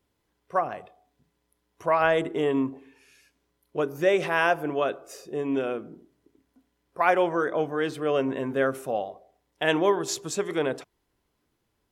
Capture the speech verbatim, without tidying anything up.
Pride. Pride in what they have and what in the pride over, over Israel and, and their fall. And what we're specifically going to talk